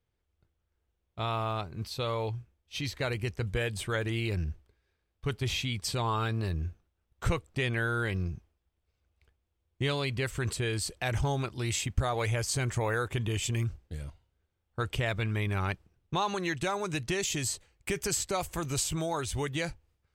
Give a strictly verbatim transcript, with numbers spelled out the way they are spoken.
Uh, and so she's got to get the beds ready and put the sheets on and cook dinner. And the only difference is at home, at least, she probably has central air conditioning. Yeah. Her cabin may not. Mom, when you're done with the dishes, get the stuff for the s'mores, would you?